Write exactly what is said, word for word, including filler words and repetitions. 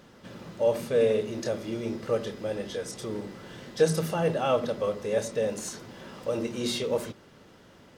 of uh, interviewing project managers to just to find out about their stance on the issue of